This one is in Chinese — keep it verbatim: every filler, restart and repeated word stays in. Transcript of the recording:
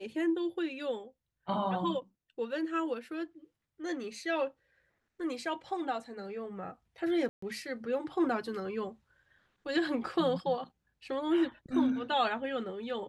天都会用。然哦，后我问他，我说：“那你是要，那你是要碰到才能用吗？”他说也不是，不用碰到就能用。我就很困惑，什么东西碰不到，然后又能用？